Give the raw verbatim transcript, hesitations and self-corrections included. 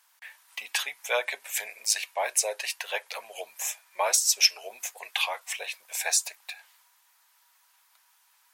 Die Triebwerke befinden sich beidseitig direkt am Rumpf, meist zwischen Rumpf und Tragflächen befestigt.